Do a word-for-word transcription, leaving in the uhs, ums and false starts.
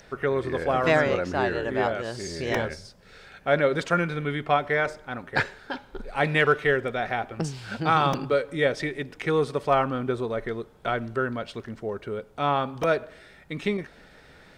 for Killers yeah. of the Flower Moon. Very excited about yes. this. Yes. yes. I know. This turned into the movie podcast. I don't care. I never care that that happens. Um, but yes, it, it, Killers of the Flower Moon does look like it. I'm very much looking forward to it. Um, but in King,